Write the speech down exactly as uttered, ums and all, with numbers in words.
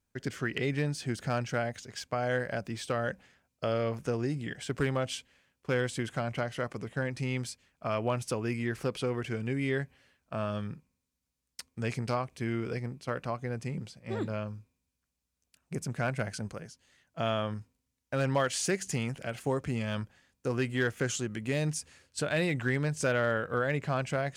restricted free agents whose contracts expire at the start of the league year. So pretty much players whose contracts are up with their current teams, uh, once the league year flips over to a new year, um, they can talk to, they can start talking to teams and hmm. um, get some contracts in place. Um, and then March sixteenth at four p.m., the league year officially begins. So any agreements that are, or any contracts